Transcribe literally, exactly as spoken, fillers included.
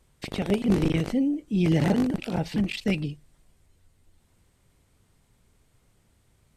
Fkeɣ imedyaten yelhan ɣef wannect-agi.